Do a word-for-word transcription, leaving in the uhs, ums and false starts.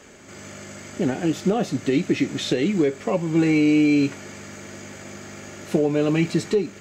You know, and it's nice and deep, as you can see. We're probably four millimeters deep.